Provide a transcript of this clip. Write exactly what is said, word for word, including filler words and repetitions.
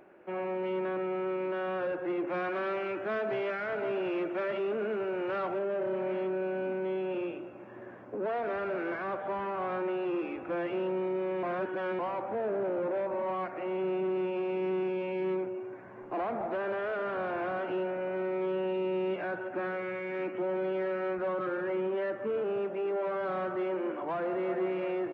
من الناس فمن تبعني فإنه مني ومن عصاني فإنك غفور رحيم. ربنا إني أسكنت من ذريتي بواد غير ذي